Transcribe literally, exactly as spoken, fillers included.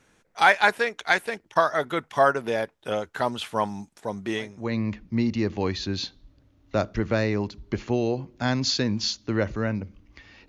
I, I think I think part a good part of that uh, comes from from being wing media voices that prevailed before and since the referendum.